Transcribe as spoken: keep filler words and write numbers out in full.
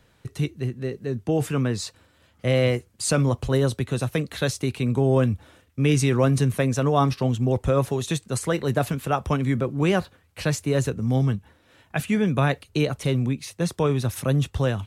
the, the, the, the both of them as uh, similar players, because I think Christie can go and Maisie runs and things. I know Armstrong's more powerful. It's just they're slightly different for that point of view. But where Christie is at the moment, if you went back eight or ten weeks, this boy was a fringe player.